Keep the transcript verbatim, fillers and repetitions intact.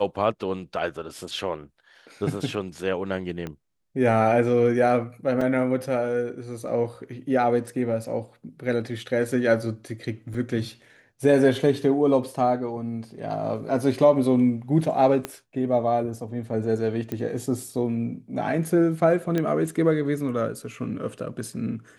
hat und also das ist schon, das ist schon sehr unangenehm. Ja, also ja, bei meiner Mutter ist es auch, ihr Arbeitsgeber ist auch relativ stressig, also sie kriegt wirklich sehr, sehr schlechte Urlaubstage und ja, also ich glaube, so eine gute Arbeitgeberwahl ist auf jeden Fall sehr, sehr wichtig. Ist es so ein, ein Einzelfall von dem Arbeitsgeber gewesen oder ist es schon öfter ein bisschen